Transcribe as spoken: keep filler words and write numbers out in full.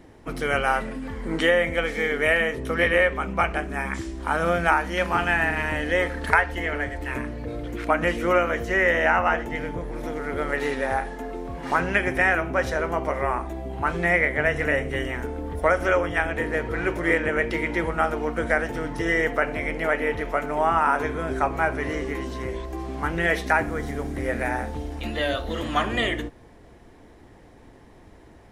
முத்துவேலார் இங்கே எங்களுக்கு வேலை தொழிலே மண்பாட்டம். அதுவும் இந்த அதிகமான இதே காய்ச்சி விளக்குத்தேன். பண்ணி சூழலை வச்சு வியாபாரிகளுக்கு கொடுத்துக்கிட்டு இருக்கோம். வெளியில் மண்ணுக்கு தான் ரொம்ப சிரமப்படுறோம். மண்ணே கிடைக்கல எங்கேயும். குளத்துல கொஞ்சம் அங்கிட்டு இந்த பில்லு புளியில் வெட்டி கிட்டி கொண்டாந்து போட்டு கரைச்சி ஊற்றி பண்ணி கிண்ணி வடி வெட்டி பண்ணுவோம். அதுக்கும் கம்மியாக பெரிய கிரிச்சு மண்ணில் ஸ்டாக் வச்சுக்க முடியலை. இந்த ஒரு மண்ணை எடுத்து